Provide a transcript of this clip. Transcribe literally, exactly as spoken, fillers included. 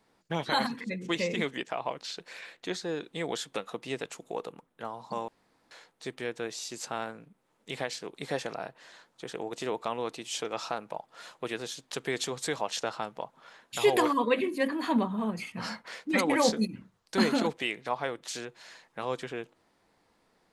可以不一可以。定比它好吃。就是因为我是本科毕业的出国的嘛，然后这边的西餐一开始一开始来，就是我记得我刚落地吃了个汉堡，我觉得是这辈子吃过最好吃的汉堡。然是的，后我，我就觉得他们汉堡好好吃啊，因为是但是我吃，肉饼。对，肉饼，然后还有汁，然后就是